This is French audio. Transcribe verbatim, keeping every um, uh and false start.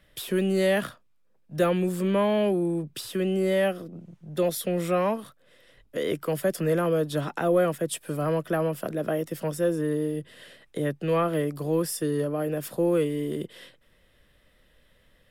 pionnière d'un mouvement ou pionnière dans son genre. Et qu'en fait, on est là en mode genre, ah ouais, en fait, tu peux vraiment clairement faire de la variété française et, et être noire et grosse et avoir une afro. Et,